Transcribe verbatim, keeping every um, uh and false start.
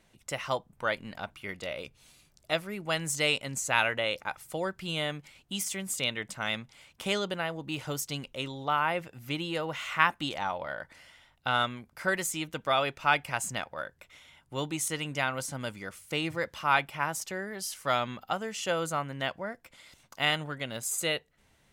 to help brighten up your day. Every Wednesday and Saturday at four p.m. Eastern Standard Time, Caleb and I will be hosting a live video happy hour, um, courtesy of the Broadway Podcast Network. We'll be sitting down with some of your favorite podcasters from other shows on the network, and we're going to sit